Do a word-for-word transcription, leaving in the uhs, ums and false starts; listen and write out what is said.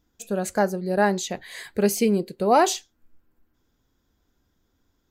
что рассказывали раньше про синий татуаж.